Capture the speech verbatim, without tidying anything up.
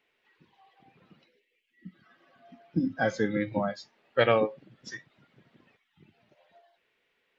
Así mismo es. Pero sí,